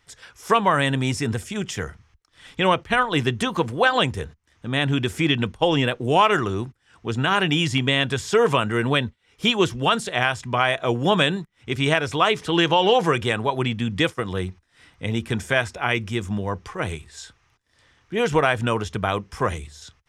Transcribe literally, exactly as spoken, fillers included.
from our enemies in the future. You know, apparently the Duke of Wellington, the man who defeated Napoleon at Waterloo, was not an easy man to serve under, and when he was once asked by a woman if he had his life to live all over again, what would he do differently? And he confessed, "I'd give more praise." Here's what I've noticed about praise.